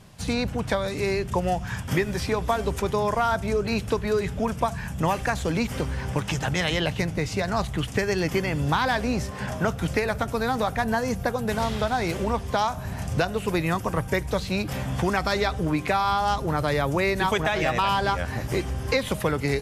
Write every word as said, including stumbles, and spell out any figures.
Sí, pucha, eh, como bien decía Osvaldo, fue todo rápido, listo, pido disculpas, no al caso, listo. Porque también ayer la gente decía, no, es que ustedes le tienen mal a Liz, no es que ustedes la están condenando, acá nadie está condenando a nadie, uno está dando su opinión con respecto a si fue una talla ubicada, una talla buena, una talla, talla mala, eh, eso fue lo que...